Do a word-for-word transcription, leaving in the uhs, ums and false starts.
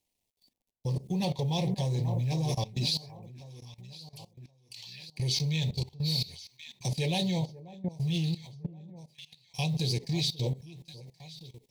por una comarca denominada Galicia. Resumiendo, hacia el año mil antes de Cristo,